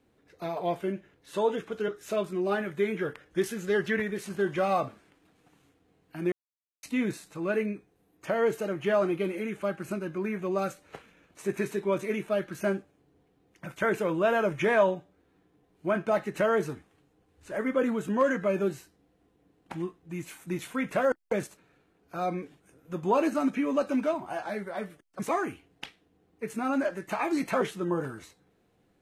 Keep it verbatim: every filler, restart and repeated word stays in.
uh, often. Soldiers put themselves in the line of danger. This is their duty. This is their job. And their excuse to letting terrorists out of jail, and again, eighty-five percent, I believe the last statistic was eighty-five percent of terrorists that were let out of jail went back to terrorism. So everybody was murdered by those these these free terrorists. Um, the blood is on the people who let them go. I, I, I've, I'm sorry. It's not on that. The, obviously, terrorists are the murderers.